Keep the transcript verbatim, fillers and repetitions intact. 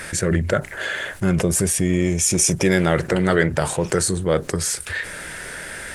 es ahorita. Entonces sí, sí, sí tienen ahorita una ventajota esos vatos.